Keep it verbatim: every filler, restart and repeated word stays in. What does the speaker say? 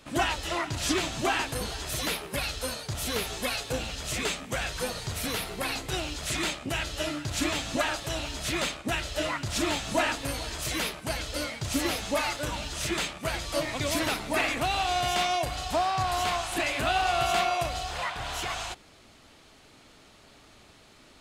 Rap, shit, rap, shit, rap, shit, rap, shit, rap, shit, rap, shit, rap, shit, rap, shit, rap, shit, rap, shit, rap, shit, rap, shit, rap. Okay, hold up. Say ho, ho, say ho.